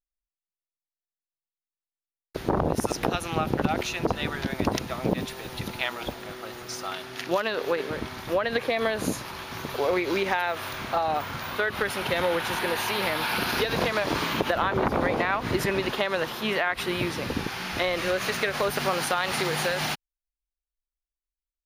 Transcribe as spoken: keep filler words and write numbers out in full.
This is Cousin Love Production. Today we're doing a ding dong ditch. We have two cameras we're gonna place inside. One of the, wait, wait. One of the cameras, we we have a third person camera which is gonna see him. The other camera that I'm using right now is gonna be the camera that he's actually using. And let's just get a close up on the sign and see what it says.